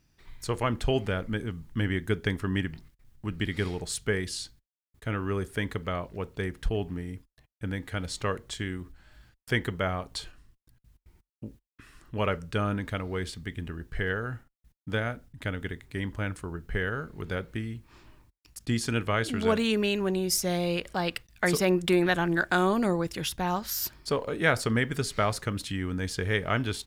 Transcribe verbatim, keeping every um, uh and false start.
So if I'm told that, maybe a good thing for me to would be to get a little space, kind of really think about what they've told me, and then kind of start to think about what I've done and kind of ways to begin to repair that, kind of get a game plan for repair. Would that be decent advice? Or is what that... do you mean when you say, like, are so, you saying doing that on your own or with your spouse? So, uh, yeah, so maybe the spouse comes to you and they say, hey, I'm just